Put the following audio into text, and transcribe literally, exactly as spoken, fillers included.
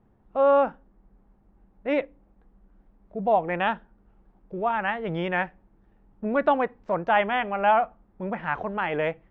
เออนี่กูบอกเลยนะกูว่านะอย่างนี้นะมึงไม่ต้องไปสนใจแม่งมันแล้วมึงไปหาคนใหม่เลย